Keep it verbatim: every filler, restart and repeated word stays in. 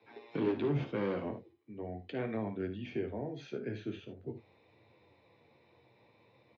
Les deux frères n'ont qu'un an de différence et se sont beaucoup